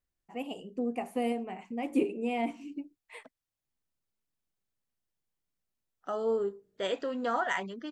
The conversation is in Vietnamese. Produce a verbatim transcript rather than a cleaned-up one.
phải hẹn tôi cà phê mà nói chuyện nha. Ừ, để tôi nhớ lại những cái